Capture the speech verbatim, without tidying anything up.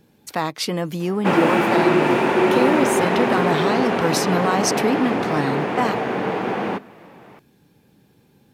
Satisfaction of you and your family. Care is centered on a highly personalized treatment plan. That